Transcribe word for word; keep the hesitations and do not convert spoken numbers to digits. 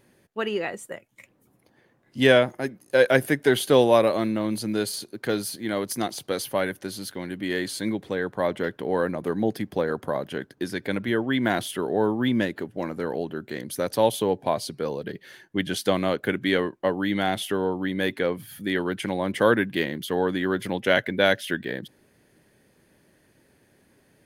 What do you guys think? Yeah, I I think there's still a lot of unknowns in this because, you know, it's not specified if this is going to be a single player project or another multiplayer project. Is it going to be a remaster or a remake of one of their older games? That's also a possibility. We just don't know. Could it be a, a remaster or remake of the original Uncharted games or the original Jak and Daxter games?